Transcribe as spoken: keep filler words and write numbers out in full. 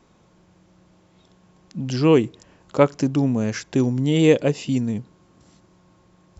джой как ты думаешь ты умнее афины